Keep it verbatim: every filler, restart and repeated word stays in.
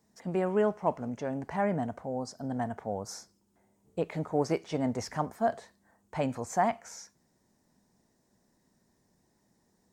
can be a real problem during the perimenopause and the menopause. It can cause itching and discomfort, painful sex,